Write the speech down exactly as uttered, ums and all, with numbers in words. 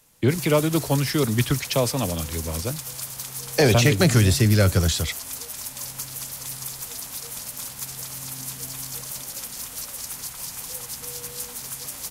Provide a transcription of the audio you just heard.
Diyorum ki radyoda konuşuyorum, bir türkü çalsana bana diyor bazen. Evet, sen Çekmeköy'de sevgili arkadaşlar.